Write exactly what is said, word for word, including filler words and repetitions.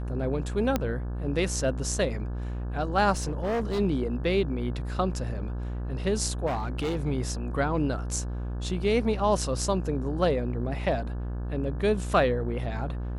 Then I went to another, and they said the same. At last an old Indian bade me to come to him, and his squaw gave me some ground nuts. She gave me also something to lay under my head, and a good fire we had,